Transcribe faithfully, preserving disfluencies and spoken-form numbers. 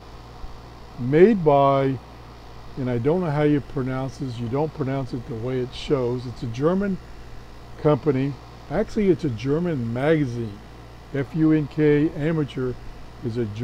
made by, and I don't know how you pronounce this, you don't pronounce it the way it shows. It's a German company. Actually, it's a German magazine. F U N K Amateur is a